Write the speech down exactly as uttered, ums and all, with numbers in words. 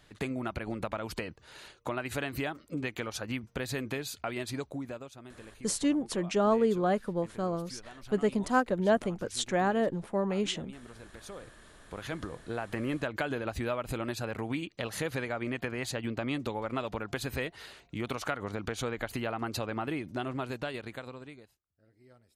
Tengo una pregunta para usted, con la diferencia de que los allí presentes habían sido cuidadosamente elegidos. The students are jolly, likable fellows, but they can talk of nothing but strata and formation. Por ejemplo, la teniente alcalde de la ciudad barcelonesa de Rubí, el jefe de gabinete de ese ayuntamiento gobernado por el P S C y otros cargos del P S O E de Castilla-La Mancha o de Madrid. Danos más detalles, Ricardo Rodríguez.